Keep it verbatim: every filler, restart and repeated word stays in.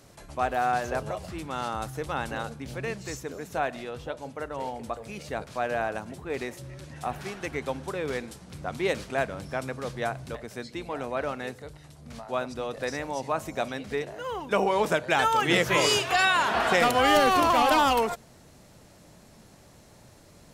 Para la próxima semana, diferentes empresarios ya compraron vajillas para las mujeres a fin de que comprueben, también, claro, en carne propia, lo que sentimos los varones cuando tenemos básicamente los huevos al plato, ¡no, viejo! Sí. Estamos bien, Zucca, bravos.